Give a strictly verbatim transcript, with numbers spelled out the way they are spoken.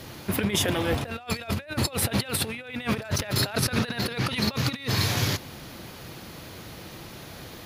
Information होवे लो वीरा बिल्कुल सज्जल सूई होई ने वीरा चेक कर सकदे ने। ते देखो जी बकरी